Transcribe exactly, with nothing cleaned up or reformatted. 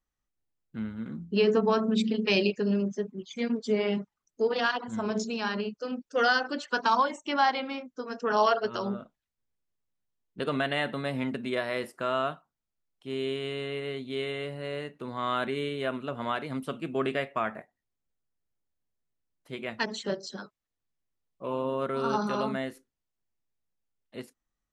हम्म। ये तो बहुत मुश्किल पहेली तुमने मुझसे पूछी है, मुझे तो यार समझ हम्म। नहीं आ रही। तुम थोड़ा कुछ बताओ इसके बारे में तो मैं थोड़ा और बताऊं। अ, देखो मैंने तुम्हें हिंट दिया है इसका कि ये है तुम्हारी, या मतलब हमारी, हम सबकी बॉडी का एक पार्ट है। ठीक है। अच्छा अच्छा। और हाँ चलो हाँ। मैं इस, इस